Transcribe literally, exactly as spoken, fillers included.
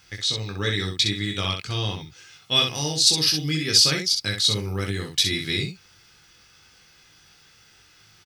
X Zone Radio T V dot com. On all social media sites, X Zone Radio T V.